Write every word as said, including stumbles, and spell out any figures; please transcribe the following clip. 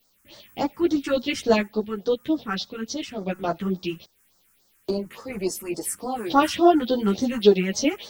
এক কোটি চৌত্রিশ লাখ গোপন তথ্য ফাঁস করেছে সংবাদ মাধ্যমটি। ফাঁস হওয়া নতুন নথিতে জড়িয়েছে